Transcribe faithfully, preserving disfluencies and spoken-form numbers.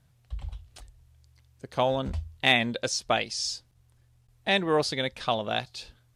the colon, and a space. And we're also going to colour that